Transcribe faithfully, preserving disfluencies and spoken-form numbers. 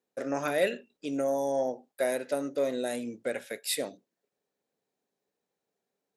a él y no caer tanto en la imperfección.